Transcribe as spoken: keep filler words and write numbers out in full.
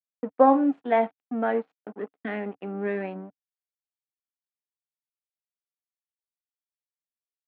The bombs left most of the town in ruins.